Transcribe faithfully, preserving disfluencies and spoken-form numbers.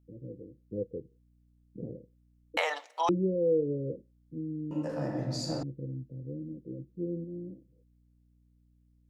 El tuyo... Deja de pensar.